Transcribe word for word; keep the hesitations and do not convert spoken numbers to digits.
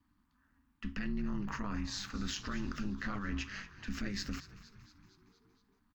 depending on Christ for the strength and courage to face the